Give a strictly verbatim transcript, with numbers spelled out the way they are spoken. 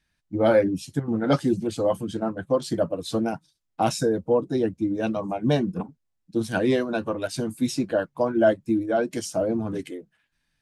Y va, el sistema inmunológico incluso va a funcionar mejor si la persona hace deporte y actividad normalmente. Entonces ahí hay una correlación física con la actividad que sabemos de que